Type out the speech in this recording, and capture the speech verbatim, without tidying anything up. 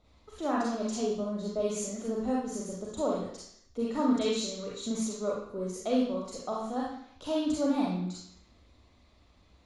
After adding a table and a basin for the purposes of the toilet, the accommodation which Mister Rooke was able to offer came to an end.